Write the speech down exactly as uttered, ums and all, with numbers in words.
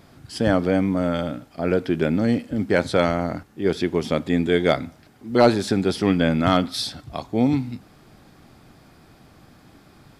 să avem uh, alături de noi în piața Iosif Constantin Drăgan. Brazii sunt destul de înalți acum.